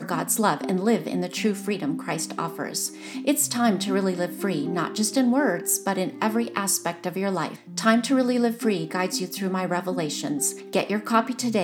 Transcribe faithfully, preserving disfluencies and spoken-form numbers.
God's love and live in the true freedom Christ offers. It's time to really live free, not just in words, but in every aspect of your life. Time to Really Live Free guides you through my revelations. Get your copy today.